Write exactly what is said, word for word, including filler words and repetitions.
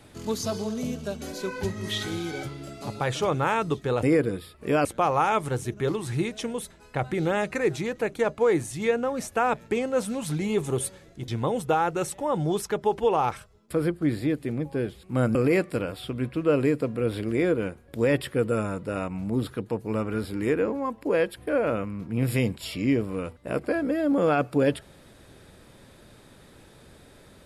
Moça bonita, seu corpo cheira. Apaixonado pelas maneiras, as palavras e pelos ritmos, Capinã acredita que a poesia não está apenas nos livros e de mãos dadas com a música popular. Fazer poesia tem muitas maneiras. Letra, sobretudo a letra brasileira, poética da, da música popular brasileira, é uma poética inventiva, até mesmo a poética